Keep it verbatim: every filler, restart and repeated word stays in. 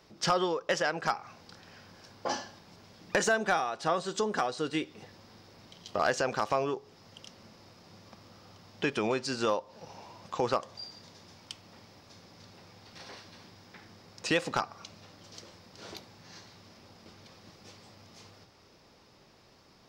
插入 S M 卡 ，S M 卡常用是中卡的设计，把 S M 卡放入，对准位置之后扣上。T F 卡。